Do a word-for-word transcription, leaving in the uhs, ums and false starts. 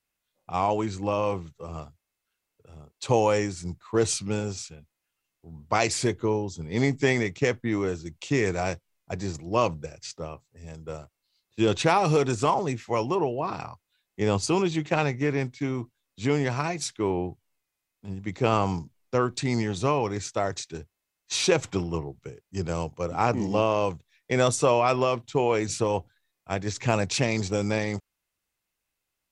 I always loved uh, uh, toys and Christmas and bicycles and anything that kept you as a kid. I, I just loved that stuff. And, uh, you know, childhood is only for a little while. You know, as soon as you kind of get into junior high school and you become thirteen years old, it starts to shift a little bit, you know, but I mm-hmm. loved, you know, so I love toys. So I just kind of changed the name.